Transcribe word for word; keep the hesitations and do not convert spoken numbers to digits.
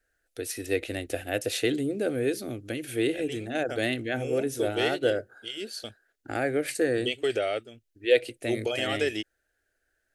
Pesquisei aqui na internet, achei linda mesmo, bem É verde, né? linda, Bem, bem muito verde. arborizada. Isso, Ah, gostei. bem cuidado. Vi aqui que O tem, banho é uma tem, delícia.